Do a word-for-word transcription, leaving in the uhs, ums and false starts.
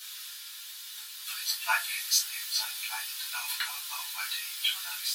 Fritz bleibt jetzt neben seinen leitenden Aufgaben auch weiterhin Journalist.